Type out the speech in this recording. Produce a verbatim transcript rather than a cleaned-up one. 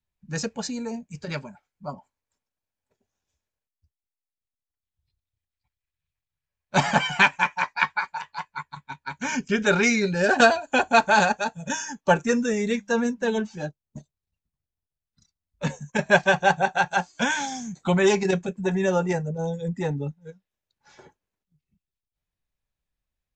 De ser posible, historias buenas. Vamos. Qué terrible, ¿eh? Partiendo directamente a golpear. Comedia que después te termina doliendo, no entiendo.